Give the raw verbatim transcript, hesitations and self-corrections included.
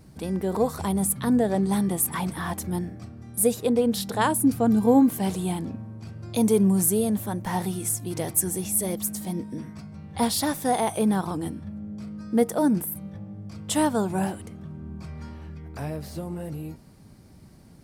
den Geruch eines anderen Landes einatmen, sich in den Straßen von Rom verlieren, in den Museen von Paris wieder zu sich selbst finden. Erschaffe Erinnerungen. Mit uns. Travel Road. I have so many